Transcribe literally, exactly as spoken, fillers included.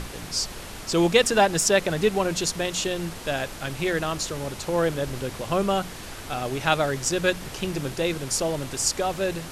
things. So we'll get to that in a second. I did want to just mention that I'm here in Armstrong Auditorium in Edmond, Oklahoma. Uh, we have our exhibit, The Kingdom of David and Solomon Discovered,